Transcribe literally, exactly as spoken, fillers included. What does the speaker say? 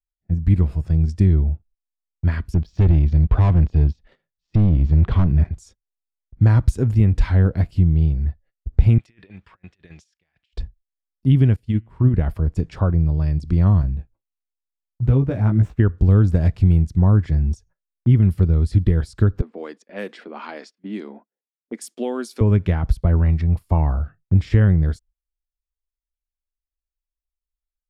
as beautiful things do. Maps of cities and provinces, seas and continents. Maps of the entire ecumene, painted and printed and sketched. Even a few crude efforts at charting the lands beyond. Though the atmosphere blurs the ecumene's margins, even for those who dare skirt the void's edge for the highest view, explorers fill the gaps by ranging far and sharing their